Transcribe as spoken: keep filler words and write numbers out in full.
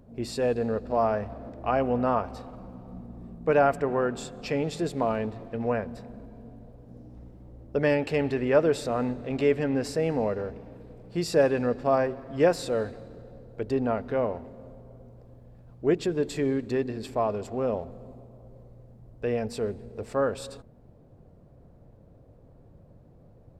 He said in reply, "I will not," but afterwards changed his mind and went. The man came to the other son and gave him the same order. He said in reply, "Yes, sir," but did not go. Which of the two did his father's will? They answered, "The first."